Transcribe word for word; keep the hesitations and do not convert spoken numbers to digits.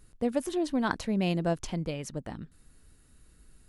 Their visitors were not to remain above ten days with them.